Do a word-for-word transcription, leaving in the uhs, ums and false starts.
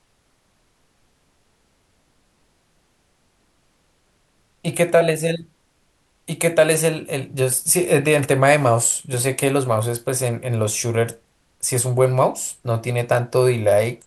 ¿Y qué tal es el, y qué tal es el, el, yo, sí, el, del tema de mouse? Yo sé que los mouses, pues en, en los shooters, si es un buen mouse, no tiene tanto delay.